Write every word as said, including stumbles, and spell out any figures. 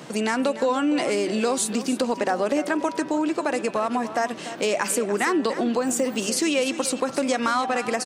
Coordinando con eh, los distintos operadores de transporte público para que podamos estar eh, asegurando un buen servicio y ahí, por supuesto, el llamado para que la